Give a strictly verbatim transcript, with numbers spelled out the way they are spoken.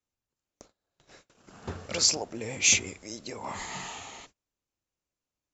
расслабляющее видео.